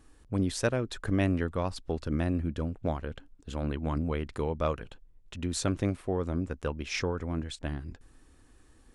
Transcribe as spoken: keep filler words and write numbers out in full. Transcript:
When you set out to commend your gospel to men who don't want it, there's only one way to go about it, to do something for them that they'll be sure to understand.